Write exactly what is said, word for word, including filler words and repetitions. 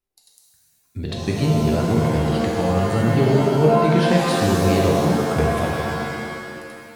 Mit Beginn ihrer notwendig gewordenen Sanierung wurde die Geschäftsführung jedoch unbequem verloren.